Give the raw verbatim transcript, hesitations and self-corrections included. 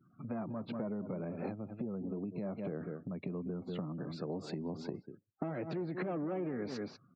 that much better, but I have a feeling the week after might get a little bit stronger, so we'll see, we'll see. All right, threes are called writers.